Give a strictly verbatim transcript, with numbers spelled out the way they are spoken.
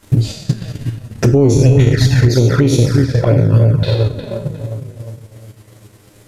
The boy's illness was increasing by the moment.